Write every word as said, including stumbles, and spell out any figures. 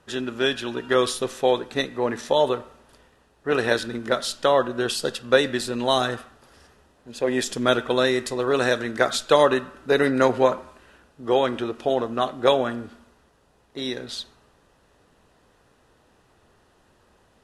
individual that goes so far that can't go any farther really hasn't even got started. They're such babies in life and so used to medical aid till they really haven't even got started. They don't even know what going to the point of not going is.